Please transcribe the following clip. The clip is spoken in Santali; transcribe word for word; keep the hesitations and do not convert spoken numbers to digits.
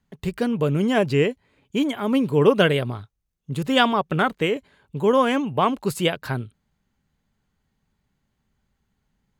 ᱴᱷᱤᱠᱟᱹᱱ ᱵᱟᱹᱱᱩᱧᱟ ᱡᱮ ᱤᱧ ᱟᱢᱤᱧ ᱜᱚᱲᱚ ᱫᱟᱲᱮᱭᱟᱢᱟ ᱡᱩᱫᱤ ᱟᱢ ᱟᱯᱱᱟᱨ ᱛᱮ ᱜᱚᱲᱚ ᱮᱢ ᱵᱟᱢ ᱠᱩᱥᱤᱭᱟᱜ ᱠᱷᱟᱱ ᱾